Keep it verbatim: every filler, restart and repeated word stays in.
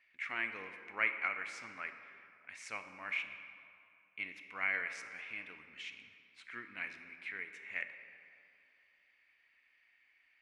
A triangle of bright outer sunlight, I saw the Martian, in its briarus of a handling machine, scrutinizing the curate's head.